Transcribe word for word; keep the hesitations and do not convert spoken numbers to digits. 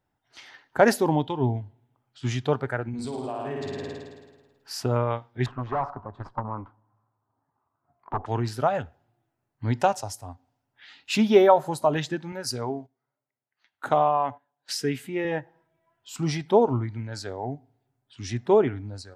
Care este următorul slujitor pe care Dumnezeu îl alege să îi slujească pe acest pământ? Poporul Israel. Nu uitați asta. Și ei au fost aleși de Dumnezeu ca să-i fie slujitorul lui Dumnezeu, slujitorii lui Dumnezeu,